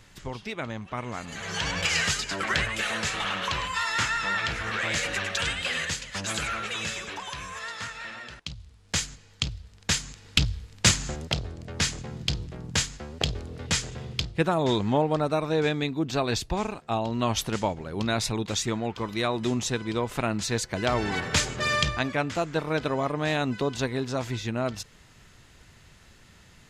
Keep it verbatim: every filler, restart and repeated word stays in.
esportivament parlant. Què tal? Molt bona tarda i benvinguts a l'Esport al nostre poble. Una salutació molt cordial d'un servidor, Francesc Callau. Encantat de retrobar-me amb tots aquells aficionats